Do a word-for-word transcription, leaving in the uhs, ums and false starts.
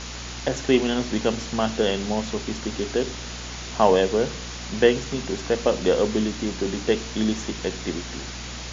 As criminals become smarter and more sophisticated, however, banks need to step up their ability to detect illicit activity.